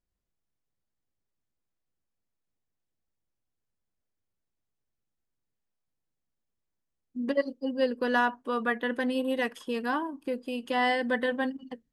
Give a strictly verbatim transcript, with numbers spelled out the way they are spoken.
बिल्कुल बिल्कुल, आप बटर पनीर ही रखिएगा, क्योंकि क्या है, बटर पनीर